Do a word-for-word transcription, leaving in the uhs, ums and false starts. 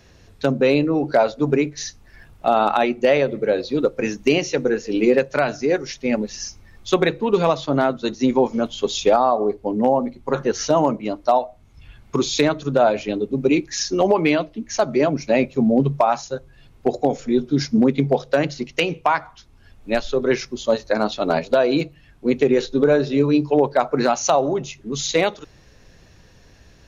Também no caso do BRICS, a, a ideia do Brasil, da presidência brasileira, é trazer os temas, sobretudo relacionados a desenvolvimento social, econômico e proteção ambiental, para o centro da agenda do BRICS, no momento em que sabemos, né, em que o mundo passa por conflitos muito importantes e que tem impacto, né, sobre as discussões internacionais. Daí o interesse do Brasil em colocar, por exemplo, a saúde no centro